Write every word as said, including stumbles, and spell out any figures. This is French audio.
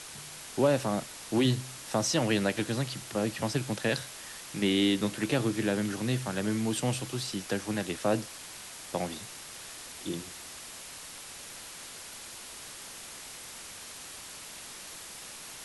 Ouais, enfin, oui. Enfin, si, en vrai, il y en a quelques-uns qui, qui pensaient le contraire. Mais dans tous les cas, revu la même journée, enfin, la même émotion, surtout si ta journée elle est fade, pas envie. Et